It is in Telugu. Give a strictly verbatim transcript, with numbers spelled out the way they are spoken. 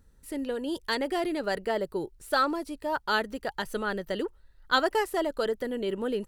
దేశంలోని అణగారిన వర్గాలకు సామాజిక ఆర్థిక అసమానతలు, అవకాశాల కొరతను నిర్మూలించ